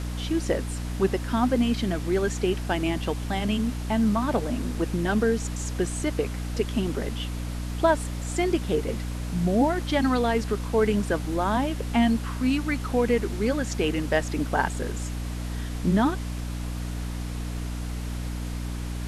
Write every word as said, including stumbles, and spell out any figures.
Massachusetts, with a combination of real estate financial planning and modeling with numbers specific to Cambridge, plus syndicated, more generalized recordings of live and pre-recorded real estate investing classes. Not